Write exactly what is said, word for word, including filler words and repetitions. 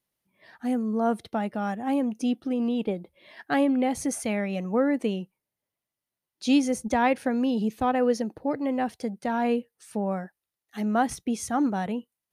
I am loved by God. I am deeply needed. I am necessary and worthy. Jesus died for me. He thought I was important enough to die for. I must be somebody.